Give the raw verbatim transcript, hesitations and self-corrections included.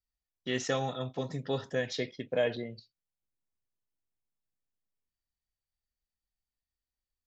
E esse é um, é um ponto importante aqui pra gente.